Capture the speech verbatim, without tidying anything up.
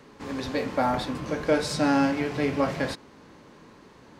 It was a bit embarrassing because uh, you'd leave like a